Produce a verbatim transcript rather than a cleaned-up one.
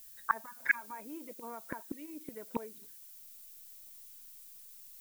Aí vai ficar, vai rir, depois vai ficar triste, depois